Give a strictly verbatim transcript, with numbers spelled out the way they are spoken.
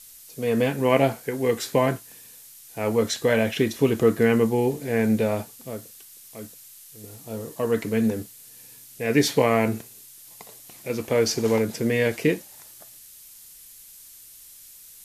To me, a mountain rider, it works fine. Uh, works great actually. It's fully programmable, and uh, I, I, you know, I, I recommend them. Now this one, as opposed to the one in Tamiya kit,